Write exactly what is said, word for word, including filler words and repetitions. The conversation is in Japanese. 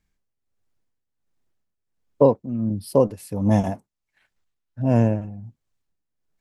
そう、うん、そうですよね。ええ